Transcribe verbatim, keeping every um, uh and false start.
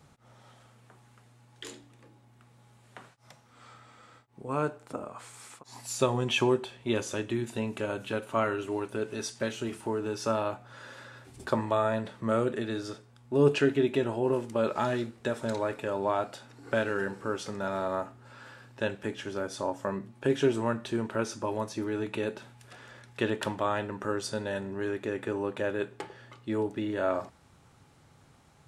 What the f... So in short, yes, I do think uh, Jetfire is worth it, especially for this uh, combined mode. It is a little tricky to get a hold of, but I definitely like it a lot better in person than uh, than pictures I saw. From pictures weren't too impressive, but once you really get get it combined in person and really get a good look at it, you'll be uh,